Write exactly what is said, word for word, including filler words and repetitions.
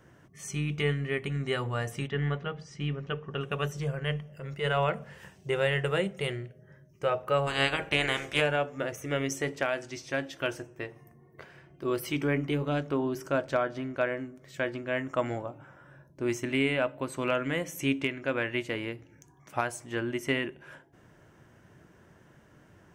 सी ten rating दिया हुआ है। सी टेन मतलब सी मतलब total capacity hundred ampere hour divided by ten, तो आपका हो जाएगा टेन एम्पियर। आप मैक्सिमम इससे चार्ज डिस्चार्ज कर सकते हैं। तो सी ट्वेंटी होगा तो उसका चार्जिंग करंट डिस्चार्जिंग करंट कम होगा, तो इसलिए आपको सोलर में सी टेन का बैटरी चाहिए फास्ट जल्दी से